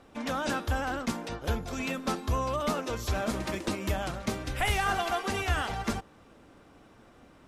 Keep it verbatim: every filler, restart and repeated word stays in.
Signora ta, încuiem acolo și-ar învecheia. Hei, alo, România!